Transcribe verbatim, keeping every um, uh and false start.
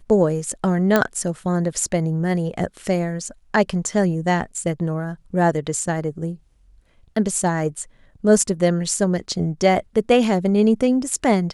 Boys are not so fond of spending money at fairs, I can tell you that," said Nora, rather decidedly. "And besides, most of them are so much in debt that they haven't anything to spend.